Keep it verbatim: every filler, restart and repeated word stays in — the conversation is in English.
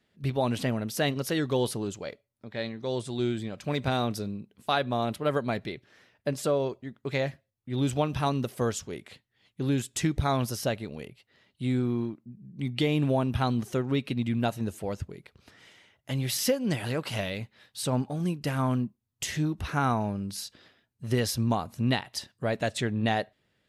people understand what I'm saying. Let's say your goal is to lose weight, okay? And your goal is to lose, you know, twenty pounds in five months, whatever it might be. And so, you're, okay, you lose one pound the first week. You lose two pounds the second week. You you gain one pound the third week, and you do nothing the fourth week. And you're sitting there like, okay, so I'm only down two pounds this month net, right? That's your net